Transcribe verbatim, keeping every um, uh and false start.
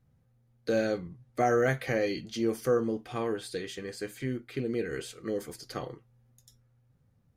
The Barakai geothermal power station is a few kilometers north of the town.